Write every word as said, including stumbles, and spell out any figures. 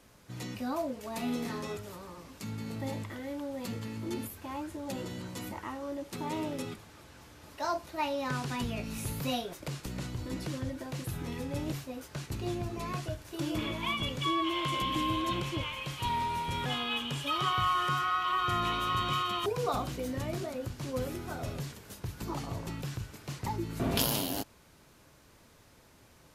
Go away, Eleanor. But I'm awake and Sky's awake, so I want to play. Go play all by yourself. Don't you want to build a snowman? Do your magic, do your magic, do your magic, do your magic. Off and I like one hug. Oh.